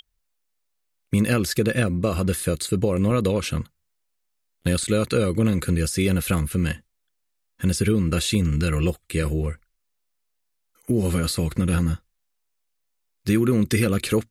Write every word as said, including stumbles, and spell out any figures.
Min älskade Ebba hade fötts för bara några dagar sedan. När jag slöt ögonen kunde jag se henne framför mig. Hennes runda kinder och lockiga hår. Åh, vad jag saknade henne. Det gjorde ont i hela kroppen